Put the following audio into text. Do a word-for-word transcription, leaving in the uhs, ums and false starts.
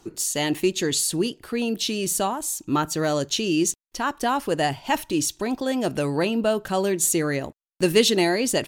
and features sweet cream cheese sauce, mozzarella cheese, topped off with a hefty sprinkling of the rainbow-colored cereal. The visionaries at